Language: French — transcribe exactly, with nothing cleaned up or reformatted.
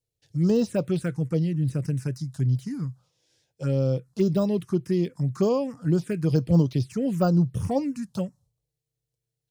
mais ça peut s'accompagner d'une certaine fatigue cognitive. Euh, et d'un autre côté encore, le fait de répondre aux questions va nous prendre du temps.